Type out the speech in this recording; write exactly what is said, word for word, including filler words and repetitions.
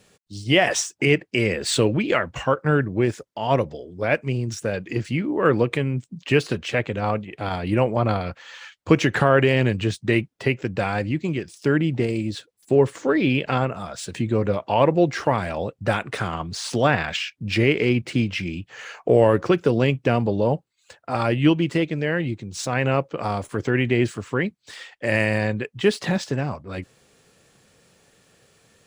Yes, it is. So we are partnered with Audible. That means that if you are looking just to check it out, uh, you don't want to put your card in and just take, take the dive. You can get thirty days for free on us if you go to audibletrial.com slash JATG or click the link down below. Uh, you'll be taken there. You can sign up uh, for thirty days for free and just test it out. Like,